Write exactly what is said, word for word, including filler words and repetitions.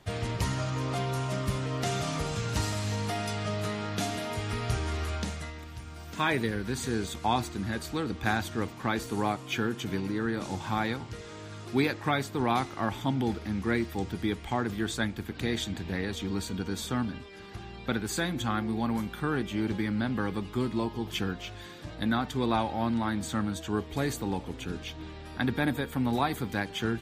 Hi there, this is Austin Hetzler, the pastor of Christ the Rock Church of Elyria, Ohio. We at Christ the Rock are humbled and grateful to be a part of your sanctification today as you listen to this sermon. But at the same time, we want to encourage you to be a member of a good local church and not to allow online sermons to replace the local church, and to benefit from the life of that church